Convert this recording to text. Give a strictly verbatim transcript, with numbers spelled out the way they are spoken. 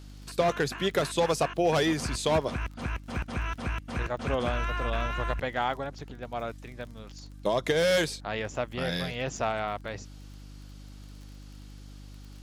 Stalkers, pica, sova essa porra aí, se sova. Ele tá trolando, tá trolando. Só que pegar água não é possível que ele demora trinta minutos. Stalkers! Aí, eu sabia, eu conheço a... a